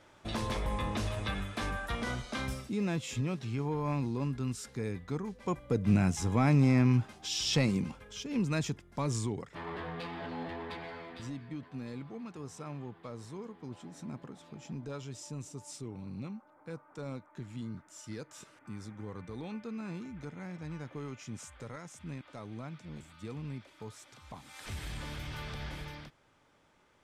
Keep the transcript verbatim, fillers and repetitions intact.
И начнет его лондонская группа под названием Shame. Shame значит позор. Дебютный альбом этого самого позора получился, напротив, очень даже сенсационным. Это квинтет из города Лондона, и играют они такой очень страстный, талантливый, сделанный постпанк.